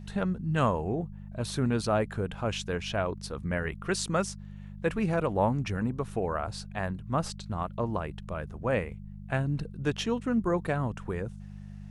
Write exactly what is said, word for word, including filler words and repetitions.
him know, as soon as I could hush their shouts of Merry Christmas, that we had a long journey before us and must not alight by the way, and the children broke out with,